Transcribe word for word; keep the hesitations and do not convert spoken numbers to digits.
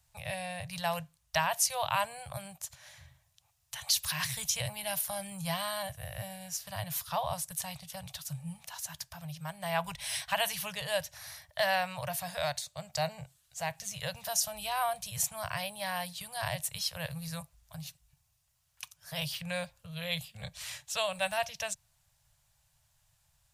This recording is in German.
äh, die Laudatio an und dann sprach Rietje irgendwie davon, ja, äh, es würde eine Frau ausgezeichnet werden. Ich dachte so, hm, das sagte Papa nicht Mann. Naja gut, hat er sich wohl geirrt ähm, oder verhört. Und dann sagte sie irgendwas von, ja, und die ist nur ein Jahr jünger als ich oder irgendwie so. Und ich rechne, rechne. So, und dann hatte ich das